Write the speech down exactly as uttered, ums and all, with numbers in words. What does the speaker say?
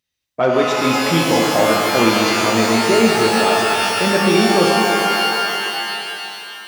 by which these people called employees come and engage with us in the belief of